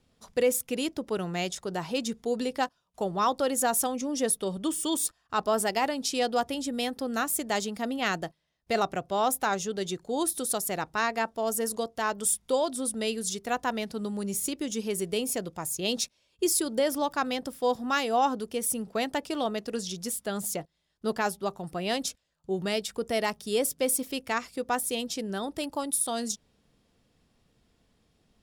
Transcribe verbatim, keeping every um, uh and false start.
prescrito por um médico da rede pública com autorização de um gestor do SUS após a garantia do atendimento na cidade encaminhada. Pela proposta, a ajuda de custo só será paga após esgotados todos os meios de tratamento no município de residência do paciente e se o deslocamento for maior do que cinquenta quilômetros de distância. No caso do acompanhante, o médico terá que especificar que o paciente não tem condições de